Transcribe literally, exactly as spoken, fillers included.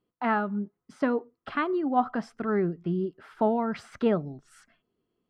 Um, so can you walk us through the four skills